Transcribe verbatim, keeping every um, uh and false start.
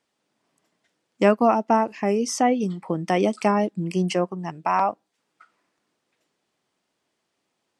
有個亞伯喺西營盤第一街唔見左個銀包